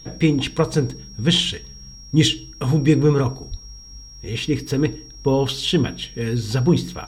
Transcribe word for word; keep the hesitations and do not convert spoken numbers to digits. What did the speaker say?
pięć procent wyższy niż w ubiegłym roku. Jeśli chcemy powstrzymać zabójstwa